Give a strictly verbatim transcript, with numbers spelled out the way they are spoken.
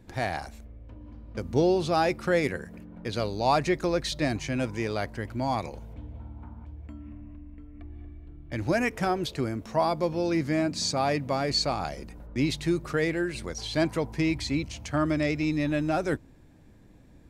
path. The bullseye crater is a logical extension of the electric model. And when it comes to improbable events side by side, these two craters with central peaks each terminating in another